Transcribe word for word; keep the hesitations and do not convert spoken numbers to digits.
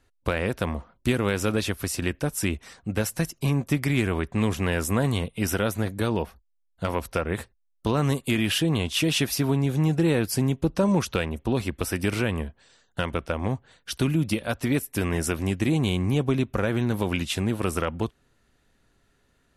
Поэтому первая задача фасилитации — достать и интегрировать нужные знания из разных голов. А во-вторых, планы и решения чаще всего не внедряются не потому, что они плохи по содержанию, а потому, что люди, ответственные за внедрение, не были правильно вовлечены в разработку.